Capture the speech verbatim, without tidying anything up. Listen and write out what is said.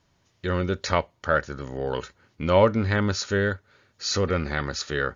You're in the top part of the world. Northern Hemisphere, Southern Hemisphere.